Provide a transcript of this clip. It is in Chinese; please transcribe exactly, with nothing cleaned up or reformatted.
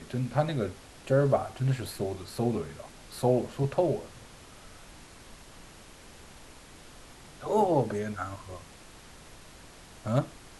真它那个汁儿吧，真的是馊的馊的味道，馊馊透了，特别难喝。嗯。